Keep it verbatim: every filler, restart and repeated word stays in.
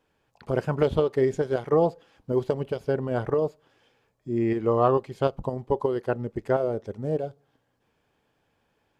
Por ejemplo, eso que dices de arroz, me gusta mucho hacerme arroz y lo hago quizás con un poco de carne picada de ternera